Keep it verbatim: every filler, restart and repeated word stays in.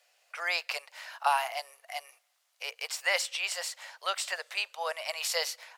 Greek, and uh, and and it's this. Jesus looks to the people and, and he says,